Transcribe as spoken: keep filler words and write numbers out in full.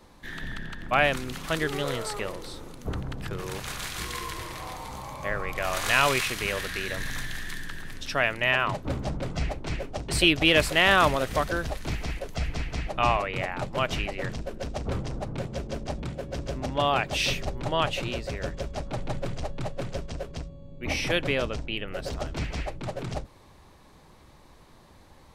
Buy a hundred million skills. Cool. There we go. Now we should be able to beat him. Let's try him now. Let's see you beat us now, motherfucker. Oh yeah, much easier. Much, much easier. We should be able to beat him this time.